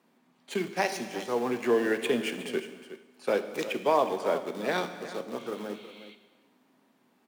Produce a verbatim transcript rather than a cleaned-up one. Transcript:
two passages I want to draw your attention to. So get your Bibles open now, because I'm not going to make